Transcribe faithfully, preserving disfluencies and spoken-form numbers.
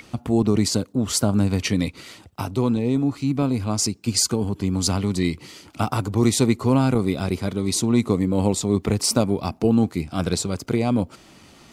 a pôdoryse ústavnej väčšiny. A do nej mu chýbali hlasy Kiskovho týmu Za ľudí. A ak Borisovi Kollárovi a Richardovi Sulíkovi mohol svoju predstavu a ponuky adresovať priamo,